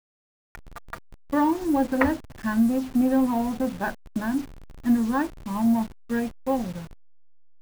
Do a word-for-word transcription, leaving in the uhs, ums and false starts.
Brown was a left-handed middle-order batsman and a right-arm off-break bowler.